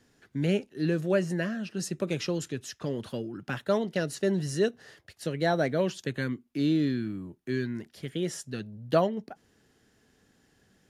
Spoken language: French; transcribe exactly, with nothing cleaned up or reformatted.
Mais le voisinage, là, c'est pas quelque chose que tu contrôles. Par contre, quand tu fais une visite puis que tu regardes à gauche, tu fais comme une crise de dompe.